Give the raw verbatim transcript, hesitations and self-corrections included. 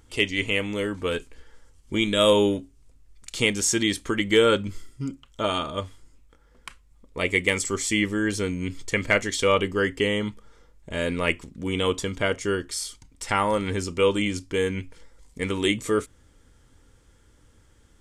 K J Hamler, but we know Kansas City is pretty good, uh, like against receivers, and Tim Patrick still had a great game. And like we know Tim Patrick's talent and his ability has been in the league for